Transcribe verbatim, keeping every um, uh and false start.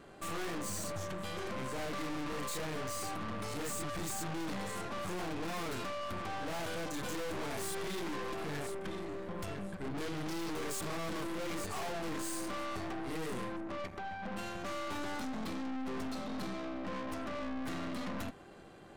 Friends, you gotta give me one chance. Rest in peace to me. Cold one, right under dead my speed. Remember me with a smile on my face always. Yeah.